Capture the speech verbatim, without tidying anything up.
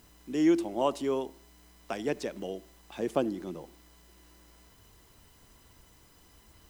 你要同我跳第一隻舞喺婚宴嗰度。